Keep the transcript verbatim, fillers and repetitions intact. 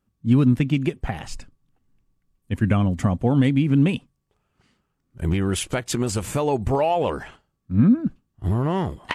you wouldn't think you'd get past if you're Donald Trump, or maybe even me. Maybe he respects him as a fellow brawler. Hmm? I don't know.